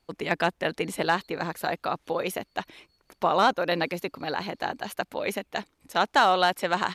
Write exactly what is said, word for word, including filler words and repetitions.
ja katseltiin, niin se lähti vähäksi aikaa pois, että palaa todennäköisesti, kun me lähdetään tästä pois. Että saattaa olla, että se vähän